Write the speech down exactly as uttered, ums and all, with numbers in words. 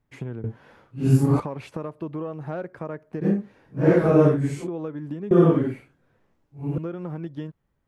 düşünelim. Biz bu karşı tarafta duran her karakterin ne kadar güçlü olabildiğini gördük. Bunların hani genç